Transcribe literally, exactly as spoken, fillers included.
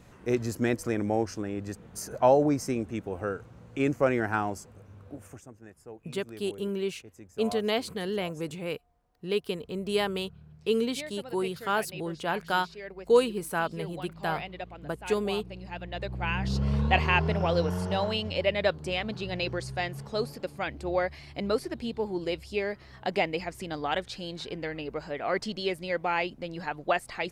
It just mentally and emotionally, just always seeing people hurt in front of your house for something that's so easily avoidable. जबकि English international language है, लेकिन India में English की कोई खास बोलचाल का कोई हिसाब नहीं दिखता। बच्चों में that happened while it was snowing. It ended up damaging a neighbor's fence close to the front door. And most of the people who live here, again, they have seen a lot of change in their neighborhood. R T D is nearby. Then you have West High